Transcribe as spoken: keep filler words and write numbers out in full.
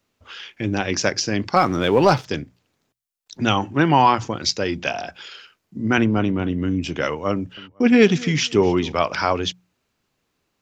in that exact same plan that they were left in. Now, me and my wife went and stayed there many, many, many moons ago, and we'd heard a few stories about how this